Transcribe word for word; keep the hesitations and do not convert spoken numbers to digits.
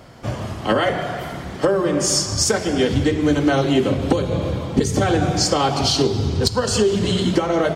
All right? Irwin's second year, he didn't win a medal either, but his talent started to show. His first year, he, he got out at